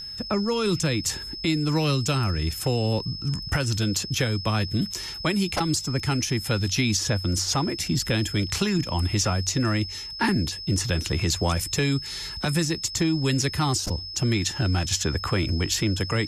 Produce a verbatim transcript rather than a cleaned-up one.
A royal date in the royal diary for President Joe Biden. When he comes to the country for the G seven summit, he's going to include on his itinerary, and incidentally his wife too, a visit to Windsor Castle to meet Her Majesty the Queen, which seems a great